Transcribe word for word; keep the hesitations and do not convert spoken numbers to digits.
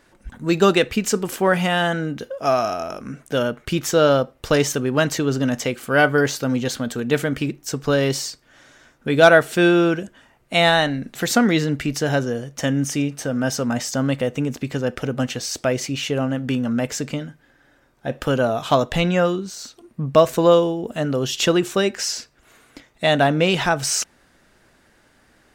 We go get pizza beforehand. Um, the pizza place that we went to was going to take forever, so then we just went to a different pizza place. We got our food, and for some reason, pizza has a tendency to mess up my stomach. I think it's because I put a bunch of spicy shit on it, being a Mexican. I put uh, jalapenos, buffalo, and those chili flakes, and I may have